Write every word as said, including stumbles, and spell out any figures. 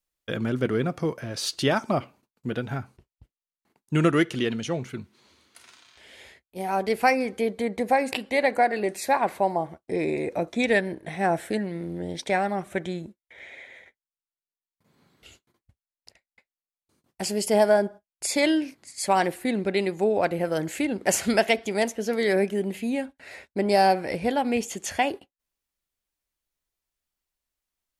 Amal, hvad du ender på af stjerner med den her. Nu når du ikke kan lide animationsfilm. Ja, og det er faktisk det, det, det er faktisk det, der gør det lidt svært for mig øh, at give den her film stjerner, fordi altså hvis det havde været en tilsvarende film på det niveau, og det havde været en film, altså med rigtige mennesker, så ville jeg jo have givet den fire. Men jeg hælder mest til tre.